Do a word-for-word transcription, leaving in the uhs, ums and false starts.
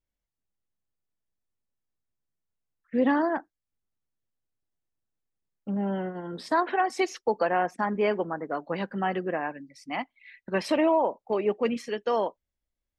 フラン、うーん、サンフランシスコからサンディエゴまでがごひゃくマイルぐらいあるんですね。だからそれをこう横にすると